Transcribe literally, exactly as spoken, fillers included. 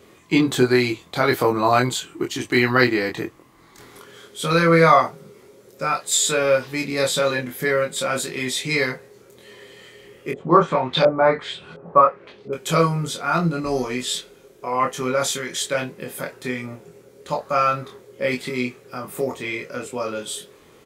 into the telephone lines which is being radiated. So there we are. That's uh, V D S L interference as it is here. It's worse on ten megs, but the tones and the noise are to a lesser extent affecting top band, eighty and forty as well as